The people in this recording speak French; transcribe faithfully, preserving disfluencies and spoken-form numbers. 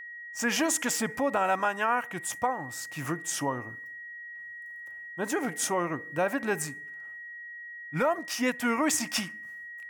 C'est juste que ce n'est pas dans la manière que tu penses qu'il veut que tu sois heureux. Mais Dieu veut que tu sois heureux. David le dit. L'homme qui est heureux, c'est qui?